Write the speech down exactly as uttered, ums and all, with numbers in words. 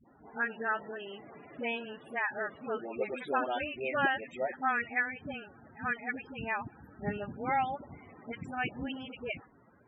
ungodly things that are close to you, because we put on everything, on everything else in the world. It's like we need to get